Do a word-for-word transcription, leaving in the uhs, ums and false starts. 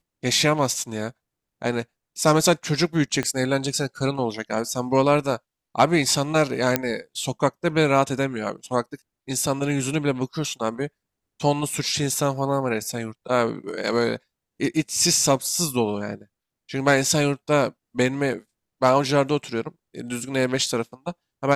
Yaşayamazsın ya. Yani sen mesela çocuk büyüteceksin, evleneceksin, karın olacak abi. Sen buralarda abi insanlar yani sokakta bile rahat edemiyor abi. Sokakta insanların yüzünü bile bakıyorsun abi. Tonlu suçlu insan falan var Esenyurt'ta abi. Böyle böyle i- içsiz sapsız dolu yani. Çünkü ben Esenyurt'ta benim ev- ben Avcılar'da oturuyorum. e, Düzgün E beş tarafında. Ha, ben